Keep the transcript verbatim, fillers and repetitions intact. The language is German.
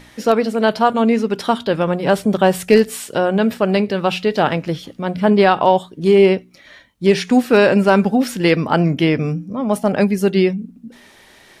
So habe ich das in der Tat noch nie so betrachtet, wenn man die ersten drei Skills äh, nimmt von LinkedIn, was steht da eigentlich? Man kann die ja auch je, je Stufe in seinem Berufsleben angeben. Man muss dann irgendwie so die